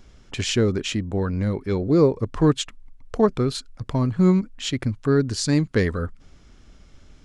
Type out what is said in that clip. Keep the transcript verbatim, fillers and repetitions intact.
to show that she bore no ill will, approached Porthos, upon whom she conferred the same favor,